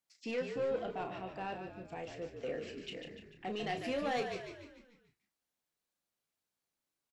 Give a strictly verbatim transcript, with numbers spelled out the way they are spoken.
fearful about how God would provide for their future. I mean, I feel like